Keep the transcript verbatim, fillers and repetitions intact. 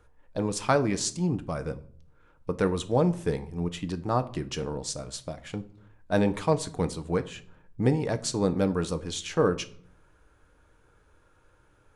and was highly esteemed by them. But there was one thing in which he did not give general satisfaction, and in consequence of which many excellent members of his church